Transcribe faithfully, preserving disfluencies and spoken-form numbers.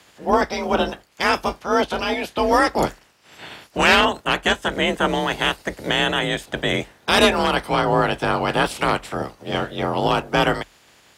working with an half a person I used to work with. Well, I guess it means I'm only half the man I used to be. I didn't want to quite word it that way. That's not true. You're, you're a lot better.